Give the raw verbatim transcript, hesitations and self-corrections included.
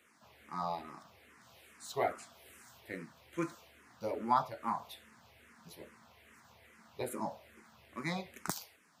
uh, sweat can put the water out. This way. That's all. Okay?